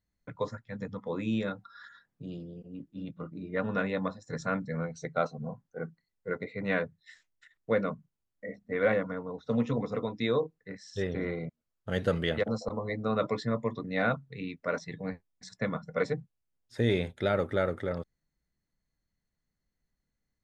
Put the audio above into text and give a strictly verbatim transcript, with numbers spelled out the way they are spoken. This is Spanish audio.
a cosas que antes no podían y, y, porque vivían una vida más estresante, ¿no? En este caso, ¿no? Pero, pero qué genial. Bueno, este, Brian, me, me gustó mucho conversar contigo. Sí, Este, a mí ya también. nos estamos viendo en una próxima oportunidad y para seguir con esos temas, ¿te parece? Sí, claro, claro, claro.